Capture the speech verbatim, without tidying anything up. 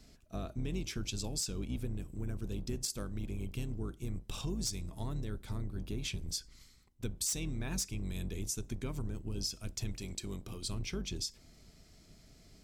Uh, many churches also, even whenever they did start meeting again, were imposing on their congregations the same masking mandates that the government was attempting to impose on churches.